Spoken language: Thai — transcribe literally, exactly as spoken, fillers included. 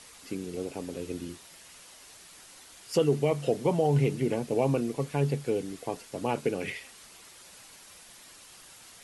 จริงเราจะทำอะไรกันดีสรุปว่าผมก็มองเห็นอยู่นะแต่ว่ามันค่อนข้างจะเกินความสามารถไปหน่อย